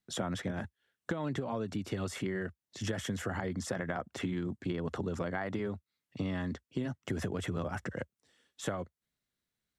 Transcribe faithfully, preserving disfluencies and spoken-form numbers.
So I'm just going to go into all the details here, suggestions for how you can set it up to be able to live like I do and, you know, do with it what you will after it. So